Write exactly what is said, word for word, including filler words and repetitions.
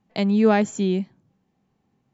and U I C.